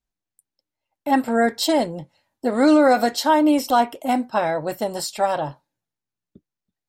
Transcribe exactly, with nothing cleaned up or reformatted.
Emperor Qin, the ruler of a Chinese-like empire within the strata.